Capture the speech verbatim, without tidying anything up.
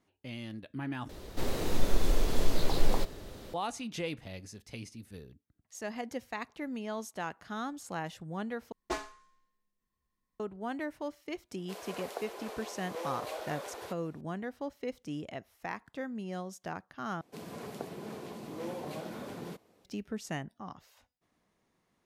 and my mouth. Glossy JPEGs of tasty food. So head to factormeals.com slash wonderful. Code wonderful fifty to get fifty percent off. That's code wonderful fifty at factormeals dot com. fifty percent off.